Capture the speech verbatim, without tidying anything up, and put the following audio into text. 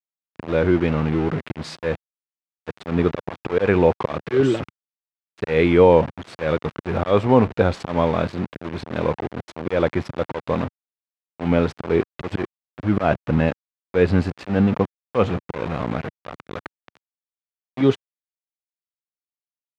hyvin on juurikin se, että se on niin kuin tapahtuu eri lokaatiossa. Se ei ole siellä, koska sitä olisi voinut tehdä samanlaisen julkisen elokuvan, se on vieläkin siellä kotona. Mun mielestä oli tosi hyvä, että ne vei sen sitten sinne niin toiselle puolelle Amerikkaan. Just